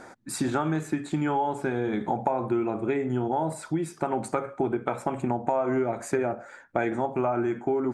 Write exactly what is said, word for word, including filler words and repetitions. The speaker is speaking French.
Si jamais cette ignorance est, on parle de la vraie ignorance, oui, c'est un obstacle pour des personnes qui n'ont pas eu accès à, par exemple, à l'école